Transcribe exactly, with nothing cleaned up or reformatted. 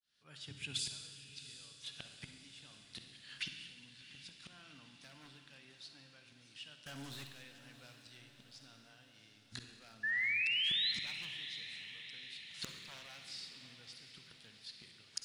Właśnie przez całe życie od lat pięćdziesiątych piszę muzykę sakralną. Ta muzyka jest najważniejsza, ta muzyka jest najbardziej znana i grywana. Także bardzo się cieszę, bo to jest doktorat z Uniwersytetu Katolickiego.